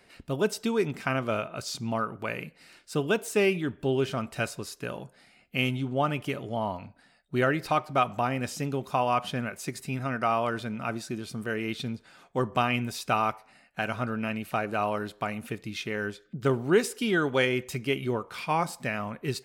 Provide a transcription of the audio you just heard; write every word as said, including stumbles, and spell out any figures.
But let's do it in kind of a, a smart way. So let's say you're bullish on Tesla still, and you want to get long. We already talked about buying a single call option at sixteen hundred dollars, and obviously there's some variations, or buying the stock at one hundred ninety-five dollars, buying fifty shares. The riskier way to get your cost down is